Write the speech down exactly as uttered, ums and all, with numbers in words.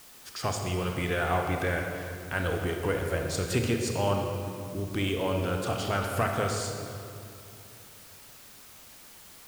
trust me, you want to be there, I'll be there, and it will be a great event. So tickets on will be on the Touchline Fracas